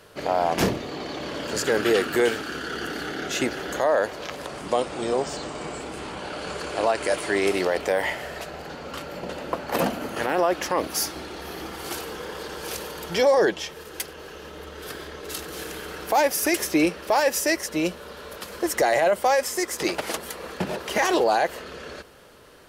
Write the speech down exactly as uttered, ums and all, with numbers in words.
Um, it's going to be a good, cheap car. Bunk wheels. I like that three eighty right there. And I like trunks. George! five sixty? five sixty? This guy had a five sixty. Cadillac?